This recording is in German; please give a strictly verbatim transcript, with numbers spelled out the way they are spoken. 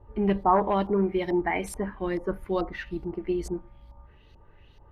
In der Bauordnung wären weiße Häuser vorgeschrieben gewesen.